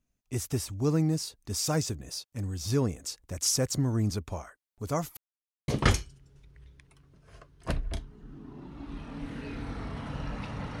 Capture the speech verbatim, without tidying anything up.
It's this willingness, decisiveness, and resilience that sets Marines apart. With our